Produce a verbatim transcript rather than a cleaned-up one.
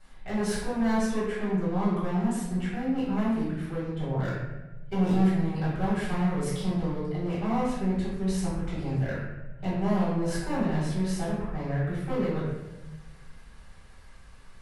and the schoolmaster trimmed the long grass and trained the ivy before the door. In the evening a bright fire was kindled, and they all three took their supper together. And then the schoolmaster said a prayer before they went